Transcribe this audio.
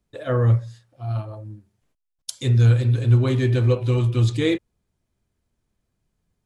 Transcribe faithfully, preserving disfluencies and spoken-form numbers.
era um, in the in, in the way they develop those those games.